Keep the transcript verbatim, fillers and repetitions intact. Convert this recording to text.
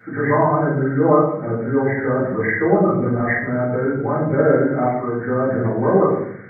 John in New York, a appeals judge restored the Dinesh mandate one day after a judge in a lower